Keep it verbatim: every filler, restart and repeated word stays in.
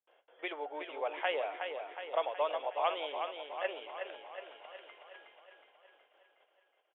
بالوجود والحياة رمضان المطعني.